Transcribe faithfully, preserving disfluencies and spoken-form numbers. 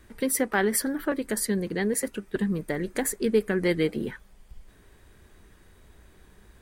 Las principales son la fabricación de grandes estructuras metálicas y de calderería.